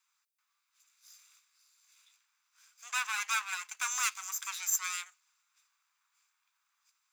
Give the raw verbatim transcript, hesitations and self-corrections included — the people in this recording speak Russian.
Давай, давай, ты там этому скажи своим.